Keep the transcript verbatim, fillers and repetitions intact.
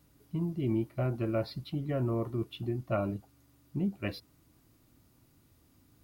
Endemica della Sicilia nord-occidentale, nei pressi